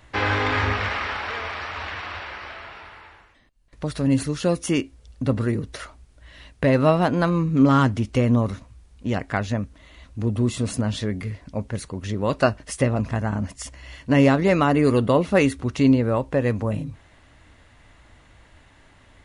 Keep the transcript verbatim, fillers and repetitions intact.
Poštovani slušalci, dobro jutro. Peva nam mladi tenor, ja kažem, budućnost našeg operskog života, Stevan Karanac. Najavljuje Mariju Rodolfa iz Pučinijeve opere Bohemia.